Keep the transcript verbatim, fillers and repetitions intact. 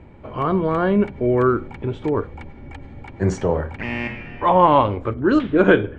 Online or in a store? In store. Wrong, but really good.